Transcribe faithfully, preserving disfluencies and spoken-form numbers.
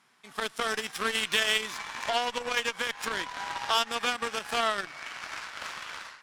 For thirty-three days, all the way to victory on November the third.